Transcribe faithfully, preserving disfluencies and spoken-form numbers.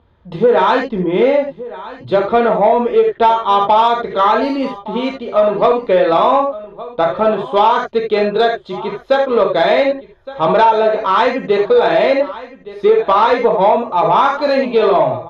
धराइत में जखन हम एकटा आपातकालीन स्थिति अनुभव केलहुँ तखन स्वास्थ्य केंद्रक चिकित्सक लोकनि हमरा लग आबि देखलनि से पाबि हम अवाक रहि गेलहुँ।